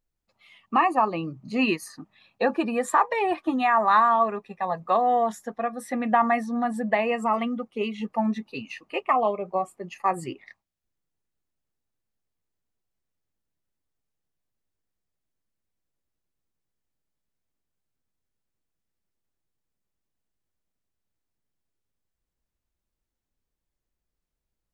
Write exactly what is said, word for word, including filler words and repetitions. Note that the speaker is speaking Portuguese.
Mas, além disso, eu queria saber quem é a Laura, o que que ela gosta, para você me dar mais umas ideias além do queijo e pão de queijo. O que que a Laura gosta de fazer?